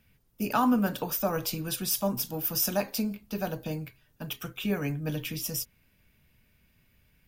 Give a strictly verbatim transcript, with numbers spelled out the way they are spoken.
The Armament Authority was responsible for selecting, developing, and procuring military systems.